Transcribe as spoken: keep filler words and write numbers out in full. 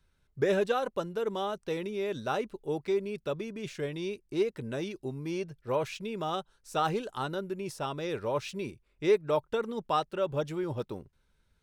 બે હજાર પંદરમાં, તેણીએ લાઇફ ઓકેની તબીબી શ્રેણી એક નઈ ઉમ્મીદ, રોશનીમાં સાહિલ આનંદની સામે રોશની, એક ડૉક્ટરનું પાત્ર ભજવ્યું હતું.